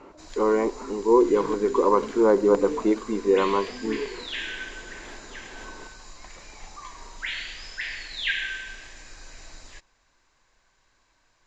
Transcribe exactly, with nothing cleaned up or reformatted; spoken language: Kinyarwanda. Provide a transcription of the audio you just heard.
Laurent ngo yavuze ko abaturage badakwiye kwizera amajwi